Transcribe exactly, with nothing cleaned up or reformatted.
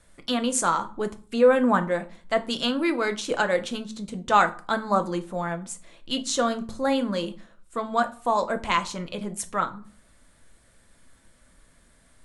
Annie saw, with fear and wonder, that the angry words she uttered changed into dark, unlovely forms, each showing plainly from what fault or passion it had sprung.